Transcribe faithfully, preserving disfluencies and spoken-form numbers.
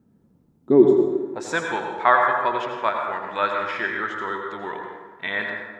Ghost, a simple, powerful publishing platform that allows you to share your story with the world. And